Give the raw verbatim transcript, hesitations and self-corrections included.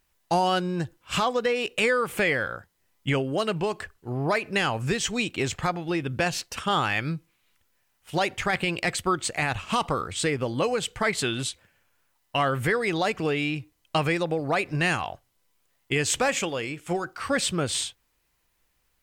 on holiday airfare. You'll want to book right now. This week is probably the best time. Flight tracking experts at Hopper say the lowest prices are very likely available right now, especially for Christmas